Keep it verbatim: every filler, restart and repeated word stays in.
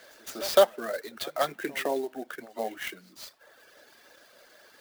the sufferer into uncontrollable convulsions.